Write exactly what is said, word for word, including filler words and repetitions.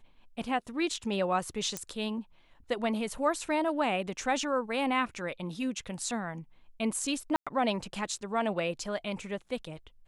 It hath reached me, O auspicious king, that when his horse ran away, the treasurer ran after it in huge concern, and ceased not running to catch the runaway till it entered a thicket.